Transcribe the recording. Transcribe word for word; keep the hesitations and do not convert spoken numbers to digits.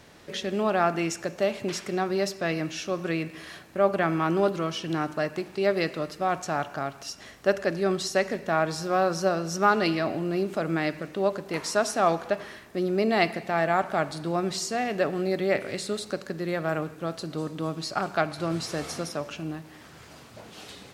Ir norādījis, ka tehniski nav iespējams šobrīd programmā nodrošināt, lai tiktu ievietots vārds ārkārtas. Tad, kad jums sekretāris zvanīja un informēja par to, ka tiek sasaukta, viņi minēja, ka tā ir ārkārtas domes sēde, un ir, es uzskatu, ka ir ievērota procedūra domes, ārkārtas domes sēdes sasaukšanai.